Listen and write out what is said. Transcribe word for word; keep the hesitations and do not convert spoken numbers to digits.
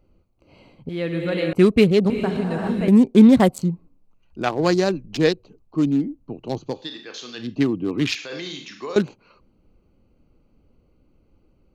Et euh, le vol a été opéré donc par une compagnie émirati. La Royal Jet, connue pour transporter des personnalités ou de riches familles du Golfe,